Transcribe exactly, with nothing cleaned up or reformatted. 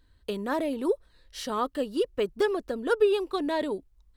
ఎన్ఆర్ఐలు షాకయ్యి పెద్ద మొత్తంలో బియ్యం కొన్నారు.